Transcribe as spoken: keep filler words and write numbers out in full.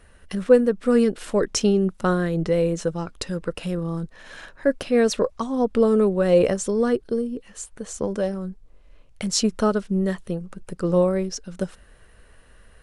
And when the brilliant fourteen fine days of October came on, her cares were all blown away as lightly as thistledown, and she thought of nothing but the glories of the